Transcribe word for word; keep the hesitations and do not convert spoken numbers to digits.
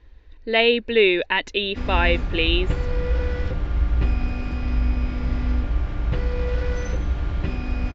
Lay blue at E five, please.